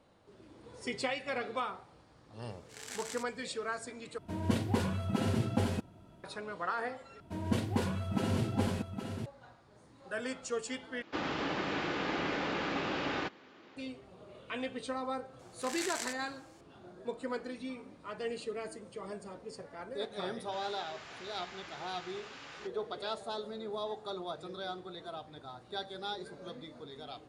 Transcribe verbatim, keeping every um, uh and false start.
सिंचाई का रकबा मुख्यमंत्री शिवराज सिंह जी चौहान में बढ़ा है। दलित, शोषित पीड़ित, अन्य पिछड़ा वर्ग सभी का ख्याल मुख्यमंत्री जी आदरणीय शिवराज सिंह चौहान साहब की सरकार ने। एक अहम सवाल है आपसे, आपने कहा अभी कि जो पचास साल में नहीं हुआ वो कल हुआ, चंद्रयान को लेकर आपने कहा, क्या कहना इस उपलब्धि को लेकर आप?